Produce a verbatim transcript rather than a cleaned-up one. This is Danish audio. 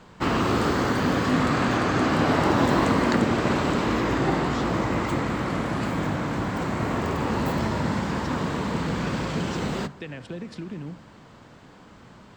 Den er jo slet ikke slut endnu.